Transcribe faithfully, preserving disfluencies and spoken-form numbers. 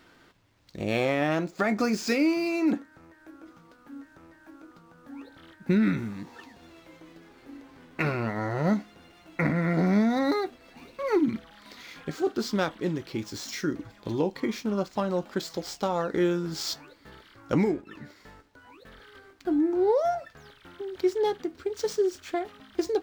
And frankly seen! Hmm. Uh, uh, hmm. If what this map indicates is true, the location of the final crystal star is... the moon. The moon? Isn't that the princess's trap? Isn't the